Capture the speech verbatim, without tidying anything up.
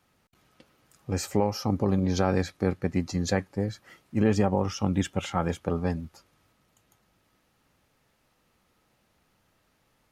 Les flors són pol·linitzades per petits insectes i les llavors són dispersades pel vent.